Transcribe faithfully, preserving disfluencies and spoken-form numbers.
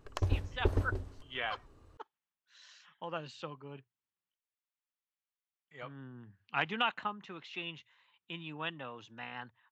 Team Sepper. Yeah. Oh, that is so good. Yep. Mm. I do not come to exchange innuendos, man.